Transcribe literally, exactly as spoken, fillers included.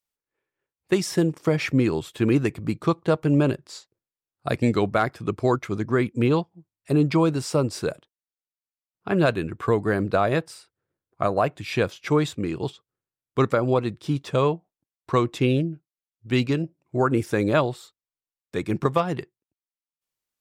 They send fresh meals to me that can be cooked up in minutes. I can go back to the porch with a great meal and enjoy the sunset. I'm not into program diets. I like the chef's choice meals, but if I wanted keto, protein, vegan, or anything else, they can provide it.